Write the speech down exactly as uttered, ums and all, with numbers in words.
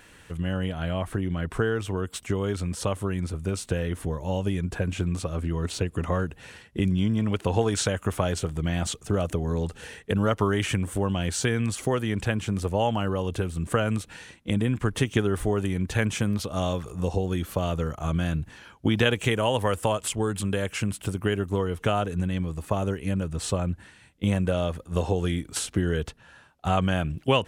of Mary, I offer you my prayers, works, joys, and sufferings of this day for all the intentions of your Sacred Heart, in union with the holy sacrifice of the Mass throughout the world, in reparation for my sins, for the intentions of all my relatives and friends, and in particular for the intentions of the Holy Father. Amen. We dedicate all of our thoughts, words, and actions to the greater glory of God, in the name of the Father, and of the Son, and of the Holy Spirit. Amen. Well,